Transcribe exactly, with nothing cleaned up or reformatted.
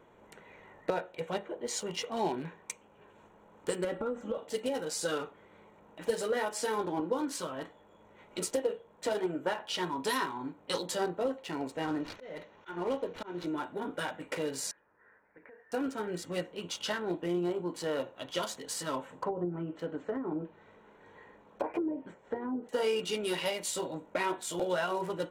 But if I put this switch on, then they're both locked together, so if there's a loud sound on one side, instead of turning that channel down, it'll turn both channels down instead. And a lot of times you might want that because, because sometimes with each channel being able to adjust itself accordingly to the sound, that can make the sound stage in your head sort of bounce all over the